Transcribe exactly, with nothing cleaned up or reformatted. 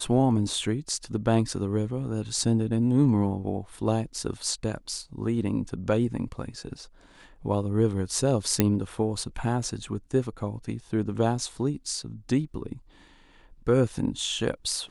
swarming streets to the banks of the river that ascended innumerable flights of steps leading to bathing places, while the river itself seemed to force a passage with difficulty through the vast fleets of deeply burthened ships